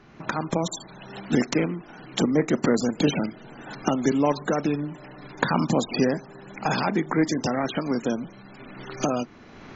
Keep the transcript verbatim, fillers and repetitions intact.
campus, they came to make a presentation, and the Lord's Garden campus here, I had a great interaction with them. Uh,